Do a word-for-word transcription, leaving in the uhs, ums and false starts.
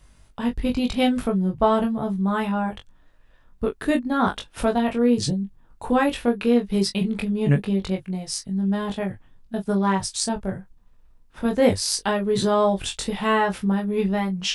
I pitied him from the bottom of my heart, but could not, for that reason, quite forgive his incommunicativeness in the matter of the Last Supper. For this I resolved to have my revenge.